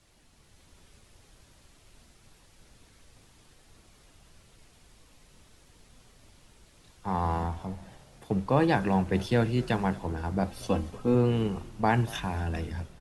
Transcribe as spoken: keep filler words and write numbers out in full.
อ๋อครับผมก็อยากลองไปเที่ยวที่จังหวัดผมนะครับแบบสวนผึ้งบ้านคาอะไรอย่างเงี้ยครับ